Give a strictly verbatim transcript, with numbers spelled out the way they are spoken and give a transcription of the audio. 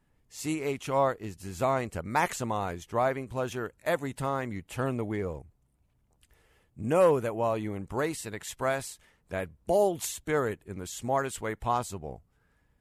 C H R is designed to maximize driving pleasure every time you turn the wheel. Know that while you embrace and express that bold spirit in the smartest way possible,